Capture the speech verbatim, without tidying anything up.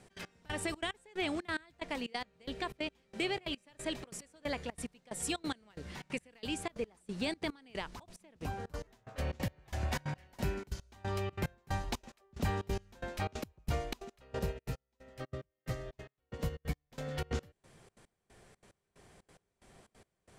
Para asegurarse de una alta calidad del café, debe realizarse el proceso de la clasificación manual, que se realiza de la siguiente manera. Observen.